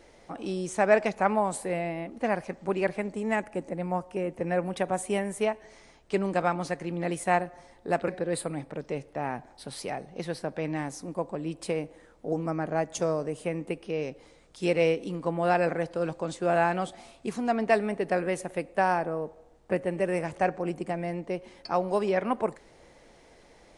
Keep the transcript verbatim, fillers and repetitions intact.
Y saber que estamos, eh, en la República Argentina, que tenemos que tener mucha paciencia, que nunca vamos a criminalizar, la, pero eso no es protesta social, eso es apenas un cocoliche o un mamarracho de gente que quiere incomodar al resto de los conciudadanos y fundamentalmente tal vez afectar o pretender desgastar políticamente a un gobierno. Porque